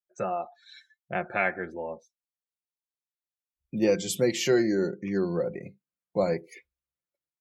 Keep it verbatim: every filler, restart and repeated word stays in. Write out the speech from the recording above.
uh, that Packers loss. Yeah, just make sure you're you're ready. Like,